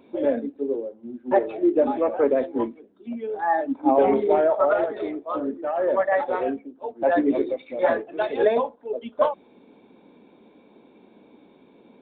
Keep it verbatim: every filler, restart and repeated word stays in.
Actually, that's not what I meant. And how why all against the retire? What I want, I think it's